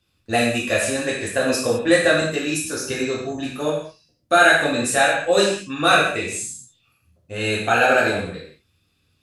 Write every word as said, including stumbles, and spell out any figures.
la indicación de que estamos completamente listos, querido público, para comenzar hoy martes. Eh, palabra de hombre.